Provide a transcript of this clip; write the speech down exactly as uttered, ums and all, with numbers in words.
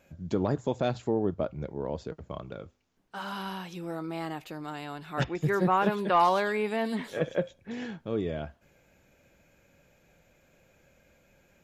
delightful fast forward button that we're all so fond of. Ah, you were a man after my own heart. With your bottom dollar even? Oh, yeah.